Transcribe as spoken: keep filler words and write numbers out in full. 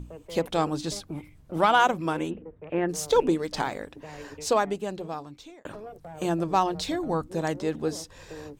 kept on was just run out of money and still be retired. So I began to volunteer. And the volunteer work that I did was